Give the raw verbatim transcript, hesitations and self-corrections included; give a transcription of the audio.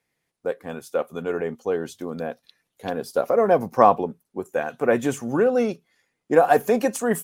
that kind of stuff, and the Notre Dame players doing that kind of stuff. I don't have a problem with that, but I just really, you know, I think it's